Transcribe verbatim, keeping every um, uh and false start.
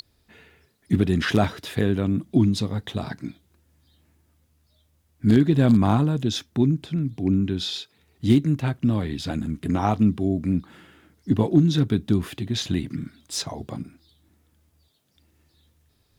über den Schlachtfeldern unserer Klagen. Möge der Maler des bunten Bundes jeden Tag neu seinen Gnadenbogen über unser bedürftiges Leben zaubern.